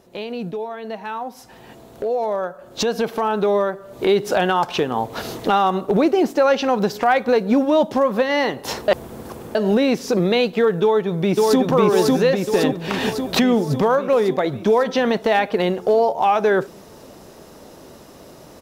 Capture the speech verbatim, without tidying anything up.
any door in the house, or just the front door, it's an optional. Um, with the installation of the strike plate, you will prevent, at least make your door to be door super to be resistant super, super, to super, burglary by door jam attack and all other